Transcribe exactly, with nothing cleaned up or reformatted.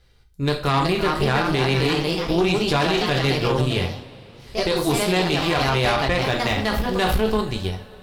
नकामी का ख्याल मेरे लिए पूरी चाली करने द्रोही है ते उसने मिगी अपने आप पे करना नफरत होंदी है।